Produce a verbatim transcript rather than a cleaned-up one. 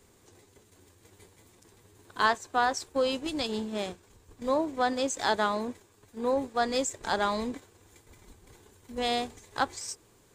आसपास कोई भी नहीं है। No one is around, no one is around. मैं अब